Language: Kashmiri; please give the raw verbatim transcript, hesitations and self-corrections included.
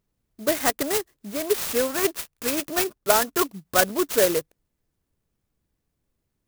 بہٕ ہٮ۪کہٕ نہٕ ییٚمہِ سِوریج ٹریٹمنٹ پلانٹُک بدبو ژٲلِتھ۔